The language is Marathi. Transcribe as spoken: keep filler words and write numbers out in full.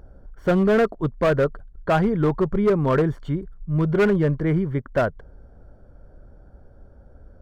संगणक उत्पादक काही लोकप्रिय मॉडेल्सची मुद्रण यंत्रेही विकतात.